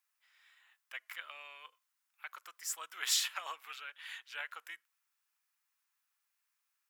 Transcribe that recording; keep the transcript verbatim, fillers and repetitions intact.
Tak uh, ako to ty sleduješ? Alebo že, že ako ty